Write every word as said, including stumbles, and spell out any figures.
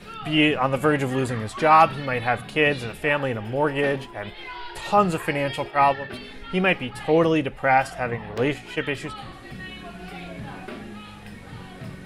be on the verge of losing his job. He might have kids and a family and a mortgage and tons of financial problems. He might be totally depressed, having relationship issues.